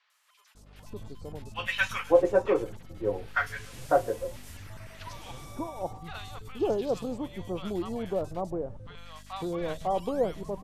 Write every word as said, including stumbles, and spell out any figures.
Вот я сейчас тоже. Вот я сейчас тоже сделал. Как это? Как это? Я, я прыжок не сожму и удар на Б. А, Б и потом...